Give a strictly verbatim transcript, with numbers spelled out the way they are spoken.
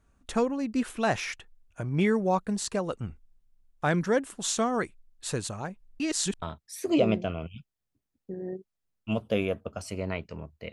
totally defleshed, a mere walking skeleton. I'm dreadful sorry, says I. Yes. あ、すぐ辞めたのね。うん。もっとやっぱ稼げないと思って。